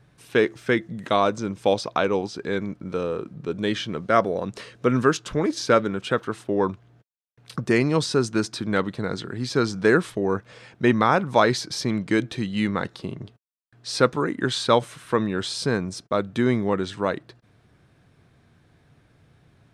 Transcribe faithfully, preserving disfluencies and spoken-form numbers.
fake, fake gods and false idols in the, the nation of Babylon. But in verse twenty-seven of chapter four, Daniel says this to Nebuchadnezzar. He says, "Therefore, may my advice seem good to you, my king. Separate yourself from your sins by doing what is right."